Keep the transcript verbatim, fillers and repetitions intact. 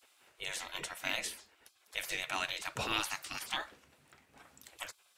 user interface gives you the ability to pause the cluster,